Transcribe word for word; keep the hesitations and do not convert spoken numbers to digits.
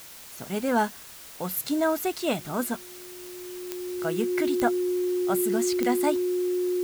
それではお好きなお席へどうぞ。ごゆっくりとお過ごしください。